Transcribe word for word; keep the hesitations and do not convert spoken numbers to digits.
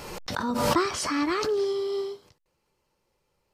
오빠 사랑해.